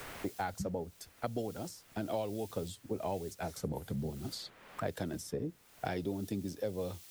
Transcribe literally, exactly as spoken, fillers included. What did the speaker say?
We ask about a bonus, and all workers will always ask about a bonus. I cannot say. I don't think it's ever